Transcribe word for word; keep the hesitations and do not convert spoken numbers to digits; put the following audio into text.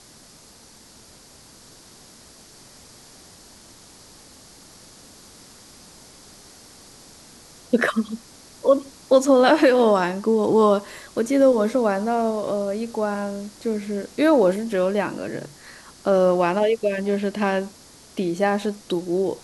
这个我我从来没有玩过，我我记得我是玩到呃一关，就是因为我是只有两个人，呃，玩到一关就是它底下是毒，